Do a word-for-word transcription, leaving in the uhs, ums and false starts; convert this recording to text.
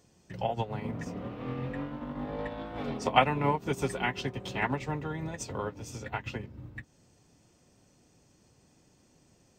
all the lanes. So I don't know if this is actually the camera's rendering this or if this is actually